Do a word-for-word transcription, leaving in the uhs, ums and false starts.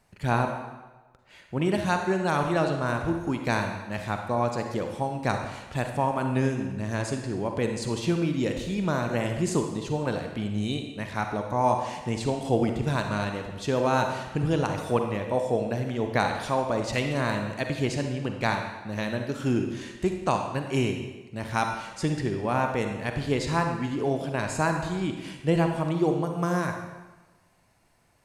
ครับวันนี้นะครับเรื่องราวที่เราจะมาพูดคุยกันนะครับก็จะเกี่ยวข้องกับแพลตฟอร์มอันนึงนะฮะซึ่งถือว่าเป็นโซเชียลมีเดียที่มาแรงที่สุดในช่วงหลายๆปีนี้นะครับแล้วก็ในช่วงโควิดที่ผ่านมาเนี่ยผมเชื่อว่าเพื่อนๆหลายคนเนี่ยก็คงได้มีโอกาสเข้าไปใช้งานแอปพลิเคชันนี้เหมือนกันนะฮะนั่นก็คือ TikTok นั่นเองนะครับซึ่งถือว่าเป็นแอปพลิเคชันวิดีโอขนาดสั้นที่ได้รับความนิยมมากๆ